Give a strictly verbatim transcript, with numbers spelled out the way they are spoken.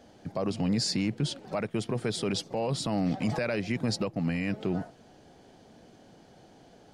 para os municípios, para que os professores possam interagir com esse documento,